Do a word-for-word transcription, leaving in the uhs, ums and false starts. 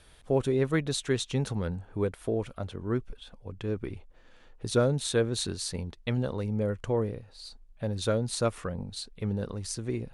For to every distressed gentleman who had fought under Rupert or Derby, his own services seemed eminently meritorious, and his own sufferings eminently severe.